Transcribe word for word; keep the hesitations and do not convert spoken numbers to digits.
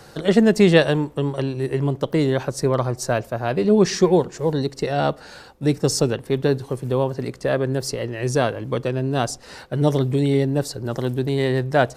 ايش النتيجة المنطقية اللي راح تصير وراها السالفة هذه؟ اللي هو الشعور، شعور الاكتئاب، ضيق الصدر، فيبدأ يدخل في دوامة الاكتئاب النفسي، الانعزال، البعد عن الناس، النظرة الدونية للنفس، النظرة الدونية للذات.